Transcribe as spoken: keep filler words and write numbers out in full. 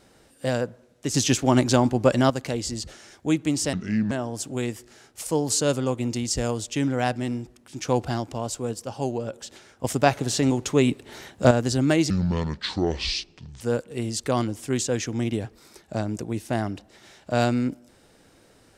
Uh, this is just one example, but in other cases, we've been sent emails with full server login details, Joomla admin, control panel passwords, the whole works, off the back of a single tweet. Uh, there's an amazing amount of trust that is garnered through social media um, that we found. Um,